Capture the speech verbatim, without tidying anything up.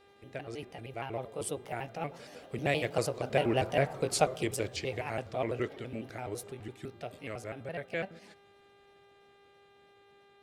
az itteni vállalkozók által, hogy melyek azok a területek, hogy szakképzettség által rögtön munkához tudjuk juttatni az embereket.